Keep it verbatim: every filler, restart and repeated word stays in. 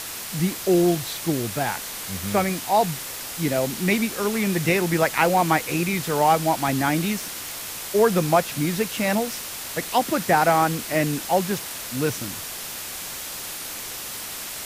the old school back. Mm-hmm. So, I mean, I'll, you know, maybe early in the day it'll be like, I want my eighties or I want my nineties or the Much Music channels. Like, I'll put that on and I'll just listen.